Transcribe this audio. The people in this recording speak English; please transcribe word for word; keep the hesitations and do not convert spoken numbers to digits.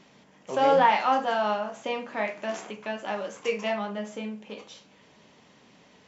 so like all the same character stickers I would stick them on the same page